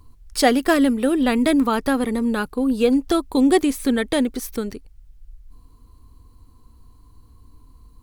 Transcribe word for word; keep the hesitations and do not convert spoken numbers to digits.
చలికాలంలో లండన్ వాతావరణం నాకు ఎంతో కుంగదీస్తున్నట్టు అనిపిస్తుంది.